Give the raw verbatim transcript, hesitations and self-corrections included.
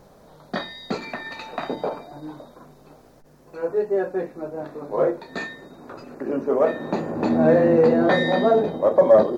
Regardez un pêche matin. Oui. Je ne sais pas. Allez, un pas mal. Ouais, pas mal, oui.